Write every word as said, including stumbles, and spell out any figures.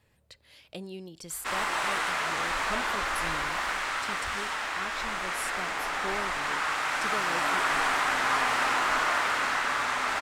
And you need to step out of your comfort zone to take actionable steps forward to the life you want.